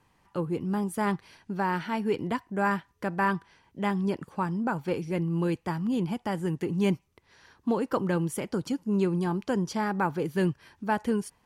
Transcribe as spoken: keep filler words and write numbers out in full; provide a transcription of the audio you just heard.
ở huyện Mang Giang và hai huyện Đắc Đoa, Ca Bang đang nhận khoán bảo vệ gần mười tám nghìn hecta rừng tự nhiên. Mỗi cộng đồng sẽ tổ chức nhiều nhóm tuần tra bảo vệ rừng và thường